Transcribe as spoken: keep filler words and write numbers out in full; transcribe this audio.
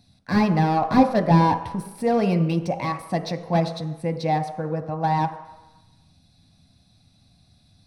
I know, I forgot. 'Twas silly in me to ask such a question, said Jasper with a laugh.